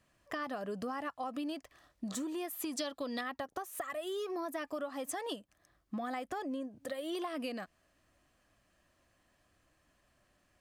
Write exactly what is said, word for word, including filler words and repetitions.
कलाकारहरूद्वारा अभिनीत जुलियस सिजरको नाटक त साह्रै मजाको रहेछ नि। मलाई त निद्रै लागेन।